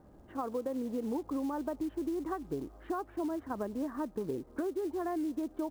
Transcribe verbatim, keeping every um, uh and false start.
সর্বদা নিজের মুখ রুমাল বা টিস্যু দিয়ে ঢাকবেন। সব সময় সাবান দিয়ে হাত ধোবেন। প্রয়োজন ছাড়া নিজের চোখ